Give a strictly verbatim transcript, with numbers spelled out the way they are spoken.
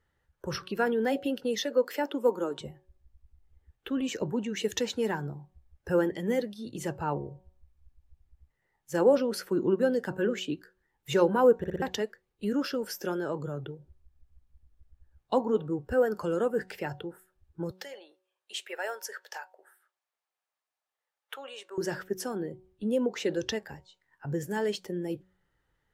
poszukiwaniu najpiękniejszego kwiatu w ogrodzie. Tuliś obudził się wcześnie rano, pełen energii i zapału. Założył swój ulubiony kapelusik, wziął mały plecaczek i ruszył w stronę ogrodu. Ogród był pełen kolorowych kwiatów, motyli i śpiewających ptaków. Tuliś był zachwycony i nie mógł się doczekać, aby znaleźć ten naj...